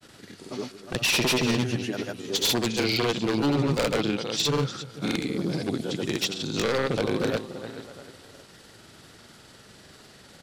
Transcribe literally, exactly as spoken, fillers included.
Ощущение, будет жать друг друга, так же как всех, и вы будете лечить за, так далее.